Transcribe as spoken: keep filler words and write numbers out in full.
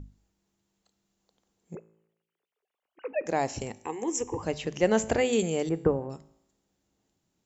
Фотографии, а музыку хочу для настроения ледового.